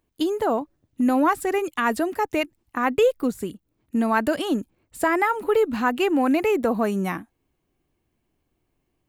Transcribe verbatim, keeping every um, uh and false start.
ᱤᱧ ᱫᱚ ᱱᱚᱶᱟ ᱥᱮᱹᱨᱮᱹᱧ ᱟᱸᱡᱚᱢ ᱠᱟᱛᱮᱫ ᱟᱹᱰᱤ ᱠᱩᱥᱤ ᱾ ᱱᱚᱶᱟ ᱫᱚ ᱤᱧ ᱥᱟᱱᱟᱢ ᱜᱷᱩᱲᱤ ᱵᱷᱟᱜᱮ ᱢᱚᱱᱮ ᱨᱮᱭ ᱫᱚᱦᱚᱭᱤᱧᱟ ᱾